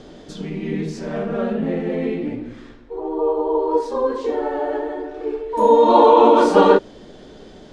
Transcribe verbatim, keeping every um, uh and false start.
Sweet serenading, oh so gently, oh so